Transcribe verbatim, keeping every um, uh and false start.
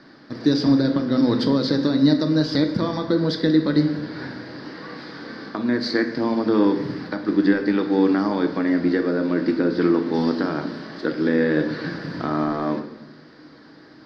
ભારતીય સમુદાય પણ ઘણો ઓછો હશે, તો અહીંયા તમને સેટ થવામાં કોઈ મુશ્કેલી પડી? અમને સેટ થવામાં તો આપણે ગુજરાતી લોકો ના હોય, પણ અહીંયા બીજા બધા મલ્ટીકલ્ચરલ લોકો હતા, એટલે